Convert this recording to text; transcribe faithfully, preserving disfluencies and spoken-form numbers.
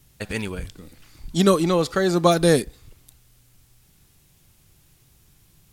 anyway. You know, you know what's crazy about that?